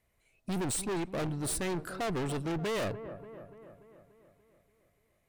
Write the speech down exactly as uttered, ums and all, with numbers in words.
even sleep under the same covers of their bed.